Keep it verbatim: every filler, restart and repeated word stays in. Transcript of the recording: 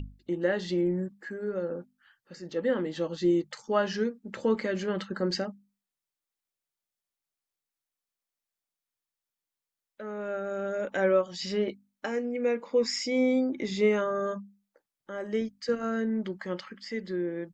Et là, j'ai eu que... euh, Enfin, c'est déjà bien, mais genre, j'ai trois jeux, ou trois ou quatre jeux, un truc comme ça. Euh, alors, j'ai Animal Crossing, j'ai un, un Layton, donc un truc, tu sais, de,